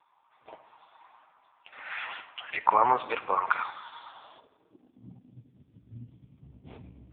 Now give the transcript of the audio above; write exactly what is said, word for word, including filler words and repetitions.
Реклама Сбербанка.